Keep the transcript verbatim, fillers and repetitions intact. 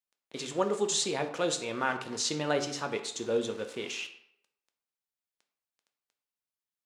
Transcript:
It is wonderful to see how closely a man can assimilate his habits to those of a fish.